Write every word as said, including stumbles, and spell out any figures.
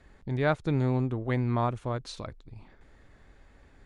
In the afternoon, the wind modified slightly.